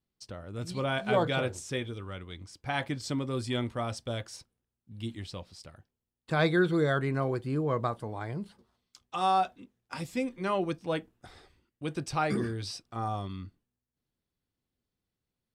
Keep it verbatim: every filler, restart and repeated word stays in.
star. That's what I, I've got to say to the Red Wings. Package some of those young prospects. Get yourself a star. Tigers, we already know with you. What about the Lions? Uh, I think, no, with like, with the Tigers, um,